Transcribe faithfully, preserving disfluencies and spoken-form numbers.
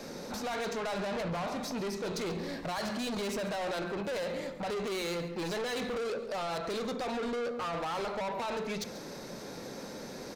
లాగా చూడాలి కానీ గాసిప్స్ ని తీసుకొచ్చి రాజకీయం చేసేద్దామని అనుకుంటే మరి ఇది నిజంగా ఇప్పుడు తెలుగు తమ్ముళ్ళు వాళ్ళ కోపాన్ని తీర్చు